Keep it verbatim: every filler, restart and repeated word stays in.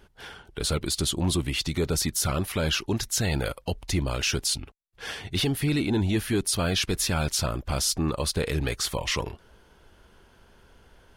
Deshalb ist es umso wichtiger, dass Sie Zahnfleisch und Zähne optimal schützen. Ich empfehle Ihnen hierfür zwei Spezialzahnpasten aus der Elmex-Forschung.